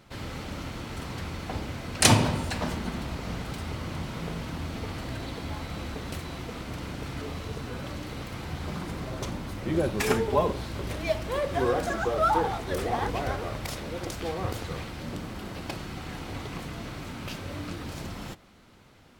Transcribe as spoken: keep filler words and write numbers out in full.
You guys were pretty close. Yeah, you were actually about six. They wanted to buy it. What's going on? So.